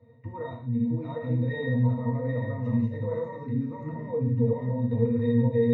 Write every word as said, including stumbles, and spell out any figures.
di cui andremo a parlare oggi è qualcosa di molto molto presente